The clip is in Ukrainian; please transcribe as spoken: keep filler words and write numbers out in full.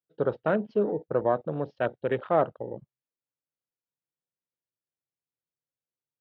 електростанцію у приватному секторі Харкова.